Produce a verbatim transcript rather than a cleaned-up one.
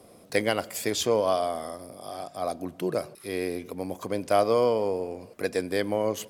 tengan acceso a, a, a la cultura. Eh, como hemos comentado, pretendemos